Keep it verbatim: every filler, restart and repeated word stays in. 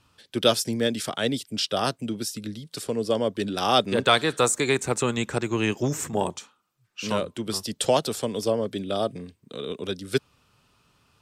du darfst nicht mehr in die Vereinigten Staaten, du bist die Geliebte von Osama Bin Laden. Ja, da geht, das geht jetzt halt so in die Kategorie Rufmord. Schon, ja, du bist ja. die Torte von Osama Bin Laden oder die Witwe.